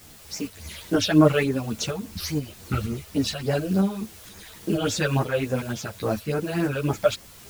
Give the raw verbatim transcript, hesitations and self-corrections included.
Sí. Nos hemos reído mucho. Sí. Uh-huh. Ensayando, nos hemos reído en las actuaciones, lo hemos pasado